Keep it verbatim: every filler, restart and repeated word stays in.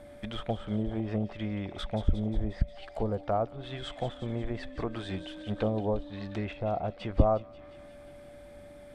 dos consumíveis entre os consumíveis coletados e os consumíveis produzidos. Então eu gosto de deixar ativado